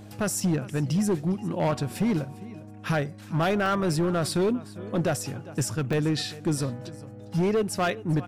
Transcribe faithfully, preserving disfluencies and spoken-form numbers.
passiert, wenn diese guten Orte fehlen? Hi, mein Name ist Jonas Höhn und das hier ist Rebellisch Gesund. Jeden zweiten Mittwoch